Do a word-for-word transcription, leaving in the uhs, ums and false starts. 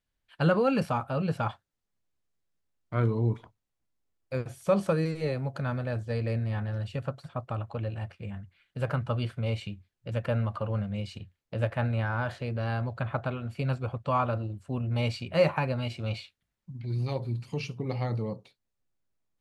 انا بقول لي صح، اقول لي صح. ايوه قول. الصلصه دي ممكن اعملها ازاي؟ لان يعني انا شايفها بتتحط على كل الاكل يعني. اذا كان طبيخ ماشي، اذا كان مكرونه ماشي، اذا كان يا اخي ده ممكن حتى في ناس بيحطوها على الفول ماشي، اي حاجه ماشي ماشي. بالظبط، بتخش كل حاجه دلوقتي.